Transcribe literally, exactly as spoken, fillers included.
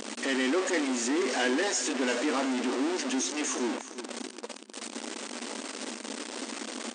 Elle est localisée à l'est de la pyramide rouge de Snéfrou.